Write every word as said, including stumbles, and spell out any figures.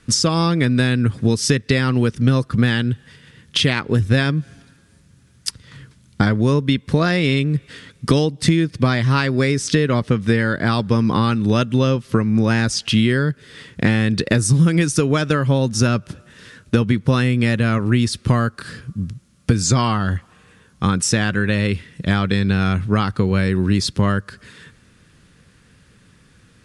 song, and then we'll sit down with Milkmen, chat with them. I will be playing Gold Tooth by High Waisted off of their album On Ludlow from last year. And as long as the weather holds up, they'll be playing at uh, Reese Park Bazaar on Saturday out in uh, Rockaway, Reese Park.